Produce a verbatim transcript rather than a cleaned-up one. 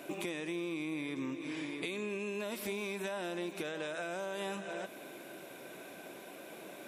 كريم إن في ذلك لآية